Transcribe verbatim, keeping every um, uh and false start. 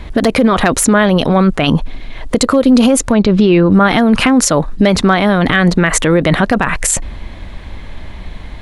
but I could not help smiling at one thing, that according to his point of view, my own counsel meant my own and Master Ribbon Huckaback's.